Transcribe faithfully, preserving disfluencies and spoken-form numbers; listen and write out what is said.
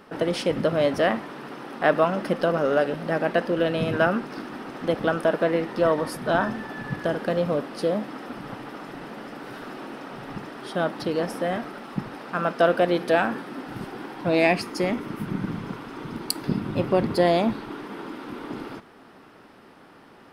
তাড়াতাড়ি সেদ্ধ হয়ে যায় এবং খেতেও ভালো লাগে। ঢাকাটা তুলে নিয়ে এলাম, দেখলাম তরকারির কি অবস্থা। তরকারি হচ্ছে, সব ঠিক আছে। আমার তরকারিটা হয়ে আসছে। এ পর্যায়ে